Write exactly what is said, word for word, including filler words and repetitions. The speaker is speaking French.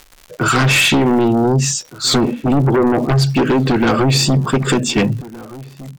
Rachéménis sont librement inspirés de la Russie pré-chrétienne.